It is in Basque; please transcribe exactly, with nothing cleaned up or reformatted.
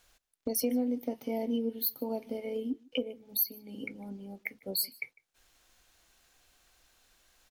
Nazionalitateari buruzko galderei ere muzin egingo nioke pozik.